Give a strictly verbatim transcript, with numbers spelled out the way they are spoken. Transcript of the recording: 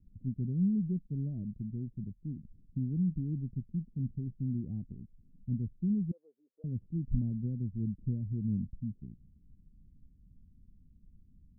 If he could only get the lad to go for the fruit, he wouldn't be able to keep from tasting the apples, and as soon as ever he fell asleep, my brothers would tear him in pieces.